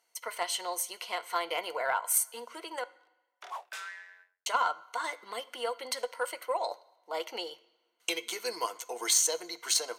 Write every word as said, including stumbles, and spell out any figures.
Professionals you can't find anywhere else, including the job, but might be open to the perfect role, like me. In a given month, over seventy percent of